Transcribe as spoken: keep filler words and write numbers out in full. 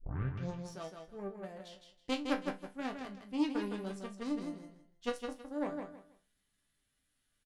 himself, poor wretch. Think of the fret and fever he must have been in just before.